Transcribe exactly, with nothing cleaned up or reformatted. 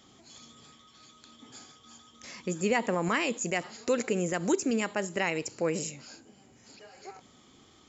С девятого мая тебя только не забудь меня поздравить позже.